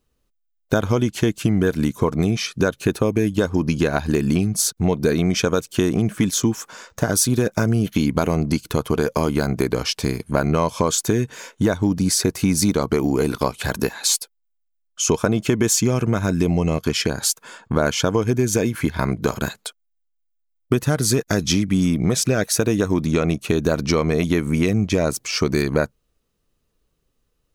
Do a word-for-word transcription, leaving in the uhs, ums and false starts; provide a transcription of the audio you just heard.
در حالی که کیمبرلی کورنیش در کتاب یهودی اهل لینتس مدعی می شود که این فیلسوف تأثیر عمیقی بر آن دیکتاتور آینده داشته و ناخواسته یهودی ستیزی را به او القا کرده است. سخنی که بسیار محل مناقشه است و شواهد ضعیفی هم دارد. به طرز عجیبی مثل اکثر یهودیانی که در جامعه وین جذب شده و